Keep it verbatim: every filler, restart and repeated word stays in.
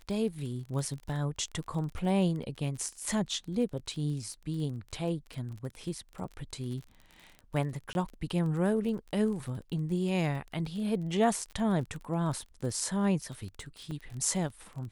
Davy was about to complain against such liberties being taken with his property, when the clock began rolling over in the air, and he had just time to grasp the sides of it to keep himself from